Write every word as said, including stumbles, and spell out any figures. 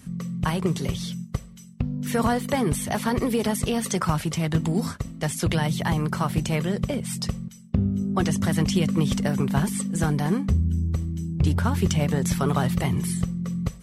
Eigentlich. Für Rolf Benz erfanden wir das erste Coffee Table Buch, das zugleich ein Coffee Table ist. Und es präsentiert nicht irgendwas, sondern die Coffee Tables von Rolf Benz.